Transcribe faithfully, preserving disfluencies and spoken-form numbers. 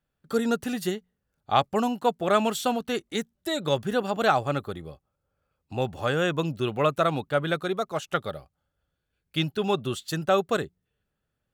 କରିନଥିଲି ଯେ ଆପଣଙ୍କ ପରାମର୍ଶ ମୋତେ ଏତେ ଗଭୀର ଭାବରେ ଆହ୍ୱାନ କରିବ। ମୋ ଭୟ ଏବଂ ଦୁର୍ବଳତାର ମୁକାବିଲା କରିବା କଷ୍ଟକର, କିନ୍ତୁ ମୋ ଦୁଶ୍ଚିନ୍ତା ଉପରେ